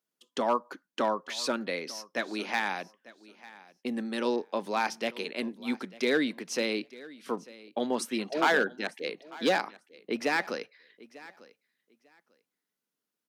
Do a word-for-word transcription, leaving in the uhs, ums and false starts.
dark, dark, dark Sundays dark that we had that we had in the middle of last decade. And you could dare, you could say for almost the entire decade. Yeah, exactly. Exactly.